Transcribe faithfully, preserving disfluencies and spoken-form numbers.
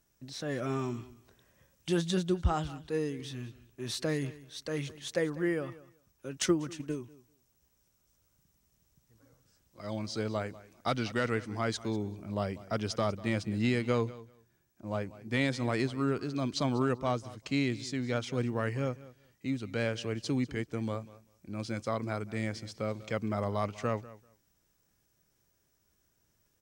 to say, um, just just do positive things and, and stay stay stay real, uh, true what you do. Like I want to say, like I just graduated from high school and like I just started dancing a year ago, and like dancing like it's real, it's something real positive for kids. You see, we got Shorty right here. He was a bad shorty too. We picked him up, you know what I'm saying, taught him how to dance and stuff, kept him out of a lot of trouble.